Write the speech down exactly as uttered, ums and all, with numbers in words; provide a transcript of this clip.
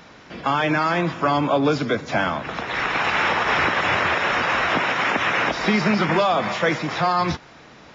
I nine from Elizabethtown. Seasons of Love, Tracy Toms.